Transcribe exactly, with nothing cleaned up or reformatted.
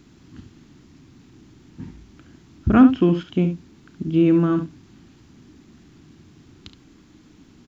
французский дима